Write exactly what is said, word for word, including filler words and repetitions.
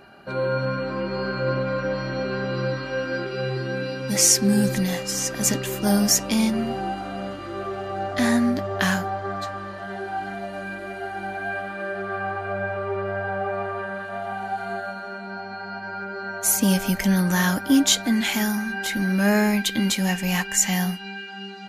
The smoothness as it flows in and out. See if you can allow each inhale to merge into every exhale,